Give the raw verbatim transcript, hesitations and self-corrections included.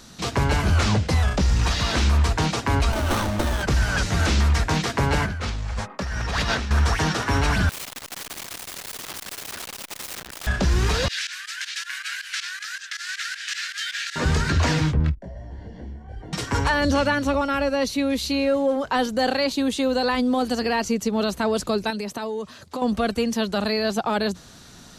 Encetant segona hora de xiu-xiu, el darrer xiu-xiu de l'any. Moltes gràcies si mos estàu escoltant i estàu compartint les darreres hores